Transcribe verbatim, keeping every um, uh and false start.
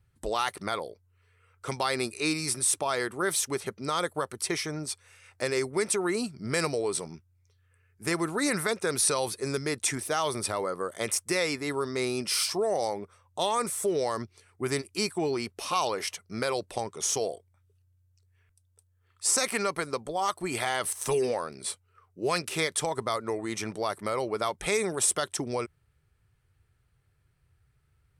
black metal, combining eighties-inspired riffs with hypnotic repetitions and a wintry minimalism. They would reinvent themselves in the mid two thousands, however, and today they remain strong on form with an equally polished metal punk assault. Second up in the block, we have Thorns. One can't talk about Norwegian black metal without paying respect to one